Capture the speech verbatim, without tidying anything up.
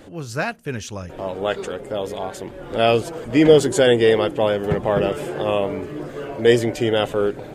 What was that finish like? Oh, electric. That was awesome. That was the most exciting game I've probably ever been a part of. Um, amazing team effort.